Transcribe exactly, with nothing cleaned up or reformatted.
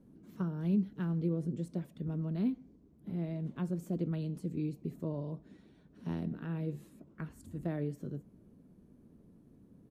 fine, and he wasn't just after my money. Um, as I've said in my interviews before, um, I've asked for various other